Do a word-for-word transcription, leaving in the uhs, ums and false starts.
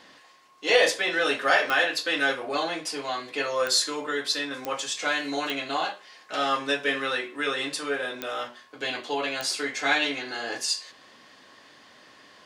Yeah, it's been really great, mate. It's been overwhelming to um, get all those school groups in and watch us train morning and night. Um, they've been really, really into it and uh, have been applauding us through training, and uh, it's